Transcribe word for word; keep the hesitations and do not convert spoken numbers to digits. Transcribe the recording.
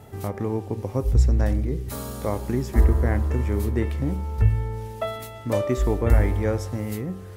आप लोगों को बहुत पसंद आएंगे, तो आप प्लीज़ वीडियो को एंड तक जरूर देखें। बहुत ही सोबर आइडियाज़ हैं ये।